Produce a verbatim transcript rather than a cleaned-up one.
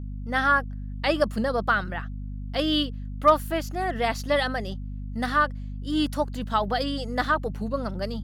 ꯅꯍꯥꯛ ꯑꯩꯒ ꯐꯨꯅꯕ ꯄꯥꯝꯕ꯭ꯔꯥ? ꯑꯩ ꯄ꯭ꯔꯣꯐꯦꯁꯅꯦꯜ ꯔꯦꯁꯠꯂꯔ ꯑꯃꯅꯤ! ꯅꯍꯥꯛ ꯏ ꯊꯣꯛꯇ꯭ꯔꯤꯐꯥꯎꯕ ꯑꯩ ꯅꯍꯥꯛꯄꯨ ꯐꯨꯕ ꯉꯝꯒꯅꯤ꯫